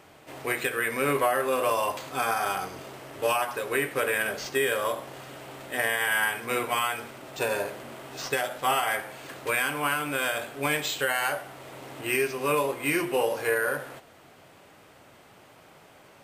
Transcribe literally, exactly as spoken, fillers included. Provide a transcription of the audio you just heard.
we could remove our little um, block that we put in of steel and move on to step five. We unwound the winch strap, use a little U-bolt here,